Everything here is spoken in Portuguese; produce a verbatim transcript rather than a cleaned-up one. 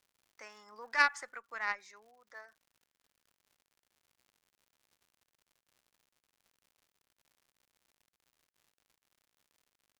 tem lugar para você procurar ajuda.